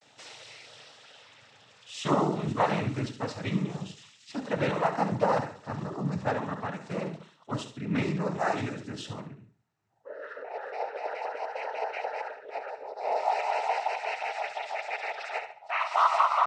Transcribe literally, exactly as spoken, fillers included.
Solo los valentes pasariños se atreveron a cantar cando comenzaron a aparecer os primeiros raios de sol.